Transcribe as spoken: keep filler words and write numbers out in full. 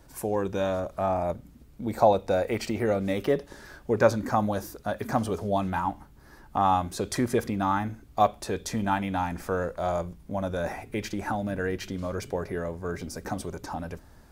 for the, uh, we call it the H D Hero Naked, where it doesn't come with, uh, it comes with one mount. Um, so two fifty-nine up to two ninety-nine for uh, one of the H D Helmet or H D Motorsport Hero versions that comes with a ton of different